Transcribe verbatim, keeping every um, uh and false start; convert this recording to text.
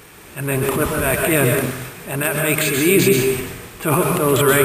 and then clip back in, and that makes it easy to hook those right